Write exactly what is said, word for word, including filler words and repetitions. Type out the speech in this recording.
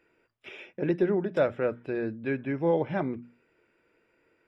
Ja, lite roligt där för att du, du var och hämtade